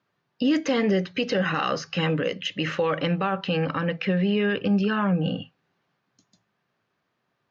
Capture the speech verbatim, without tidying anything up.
He attended Peterhouse, Cambridge before embarking on a career in the army.